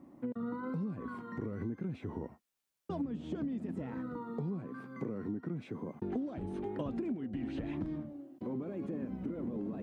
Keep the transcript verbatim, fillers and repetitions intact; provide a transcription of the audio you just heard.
Лайф прагне кращого. Ровно щомісяця. Лайф прагне кращого. Лайф. Отримуй більше. Обирайте Travel Life.